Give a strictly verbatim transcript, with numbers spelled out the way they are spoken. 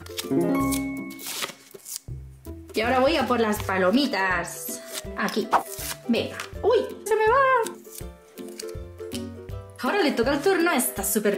Y ahora voy a por las palomitas. Aquí. Venga. ¡Uy! ¡Se me va! Ahora le toca el turno a esta super